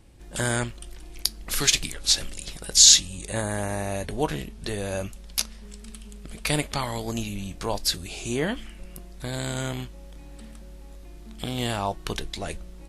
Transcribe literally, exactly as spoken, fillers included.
Um, first the gear assembly. Let's see. Uh, the water, the mechanic power will need to be brought to here. Um, yeah, I'll put it like